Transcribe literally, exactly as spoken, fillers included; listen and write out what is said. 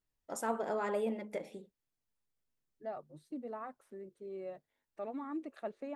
صعب قوي عليا ان ابدا فيه. لا بصي، بالعكس، انت طالما عندك خلفية